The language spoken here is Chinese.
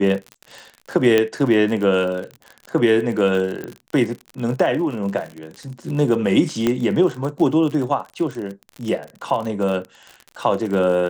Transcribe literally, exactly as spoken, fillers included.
特别特别那个特别那个被能带入那种感觉。那个每一集也没有什么过多的对话，就是演靠那个靠这个